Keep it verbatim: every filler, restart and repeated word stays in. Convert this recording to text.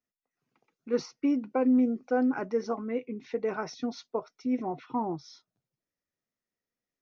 Le speed badminton a désormais une fédération sportive en France.